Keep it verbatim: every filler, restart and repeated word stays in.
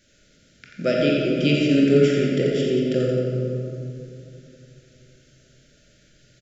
but it will give you those returns later.